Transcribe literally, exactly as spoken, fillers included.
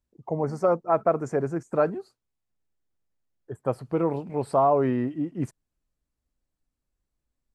como esos a- atardeceres extraños. Está súper ro- rosado y, y, y